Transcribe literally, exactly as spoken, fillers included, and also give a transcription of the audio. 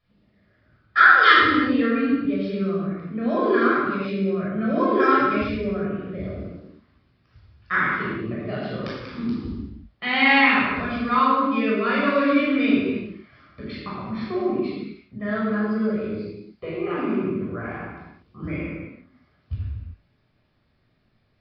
I'm not too weary. Yes, you are. No, I'm not. Yes, you are. No, I'm not. Yes, you are. You failed. Alright, kid, we better go to it. Ow! What's wrong with you? Why are you always hitting me? Because I'm the strongest. No, Godzilla is. Dang, I hit him with the rat. Man.